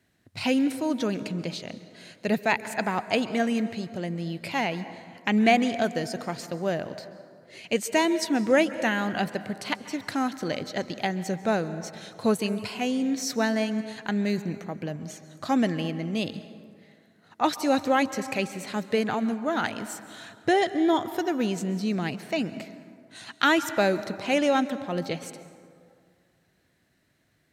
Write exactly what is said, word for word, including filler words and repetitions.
painful joint condition that affects about eight million people in the U K and many others across the world. It stems from a breakdown of the protective cartilage at the ends of bones, causing pain, swelling, and movement problems, commonly in the knee. Osteoarthritis cases have been on the rise, but not for the reasons you might think. I spoke to paleoanthropologist